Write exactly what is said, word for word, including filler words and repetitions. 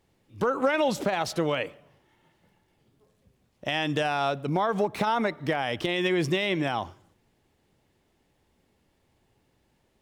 Burt Reynolds passed away. And uh, the Marvel comic guy, can't even think of his name now.